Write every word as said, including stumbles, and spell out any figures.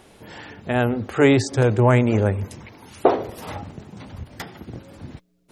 and priest uh, Dwayne Ely.